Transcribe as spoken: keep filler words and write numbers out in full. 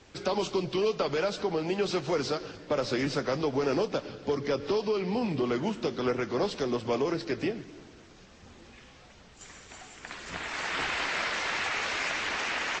Estamos con tu nota, verás como el niño se esfuerza para seguir sacando buena nota, porque a todo el mundo le gusta que le reconozcan los valores que tiene.